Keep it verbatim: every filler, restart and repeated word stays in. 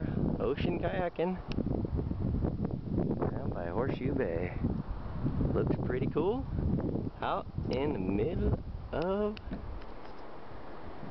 Ocean kayaking down by Horseshoe Bay. Looks pretty cool out in the middle of